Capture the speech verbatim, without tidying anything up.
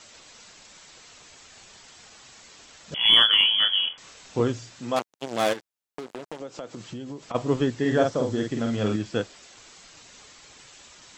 Pois, mas mais, foi bom conversar contigo. Aproveitei e já salvei aqui na minha lista